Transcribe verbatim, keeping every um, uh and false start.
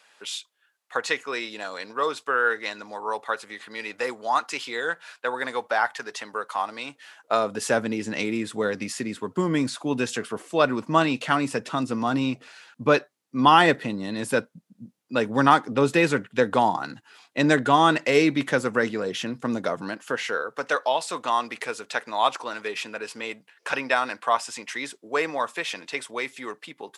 particularly, you know, in Roseburg and the more rural parts of your community, they want to hear that we're going to go back to the timber economy of the seventies and eighties, where these cities were booming, school districts were flooded with money, counties had tons of money. But my opinion is that, like, we're not, those days are, they're gone. And they're gone, A, because of regulation from the government, for sure. But they're also gone because of technological innovation that has made cutting down and processing trees way more efficient. It takes way fewer people